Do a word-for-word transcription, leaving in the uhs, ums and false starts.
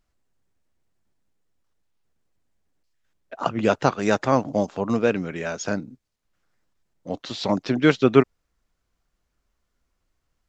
Abi yatak yatağın konforunu vermiyor ya. Sen otuz santim diyorsa dur.